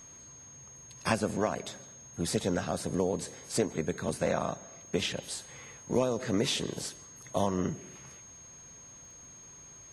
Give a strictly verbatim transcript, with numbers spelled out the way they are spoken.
as of right, who sit in the House of Lords simply because they are bishops. Royal commissions on